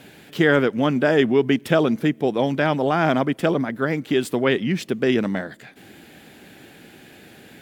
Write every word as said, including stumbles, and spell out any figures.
care that one day we'll be telling people on down the line, I'll be telling my grandkids the way it used to be in America.